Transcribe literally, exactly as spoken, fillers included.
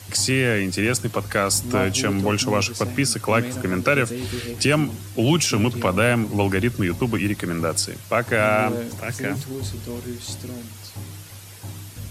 Алексея, интересный подкаст. Чем больше ваших подписок, лайков, комментариев, тем лучше мы попадаем в алгоритмы Ютуба и рекомендации. Пока. Пока.